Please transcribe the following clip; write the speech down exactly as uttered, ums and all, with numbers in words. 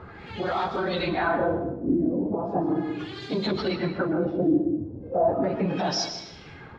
we're operating out of, you know, often incomplete information, but making the best